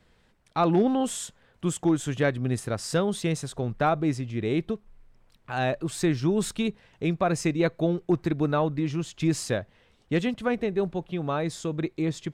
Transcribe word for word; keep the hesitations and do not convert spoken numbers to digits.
Alunos dos cursos de Administração, Ciências Contábeis e Direito, uh, o Sejusc, em parceria com o Tribunal de Justiça. E a gente vai entender um pouquinho mais sobre este